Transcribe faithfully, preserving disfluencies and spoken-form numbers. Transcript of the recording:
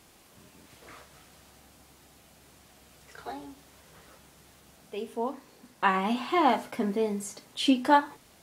Clean. Day four. I have convinced Chica